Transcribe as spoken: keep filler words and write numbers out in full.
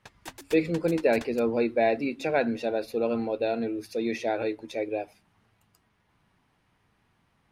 فکر میکنید در کتابهای بعدی چقدر میشود سراغ مادران روستایی و شهرهای کوچک رفت؟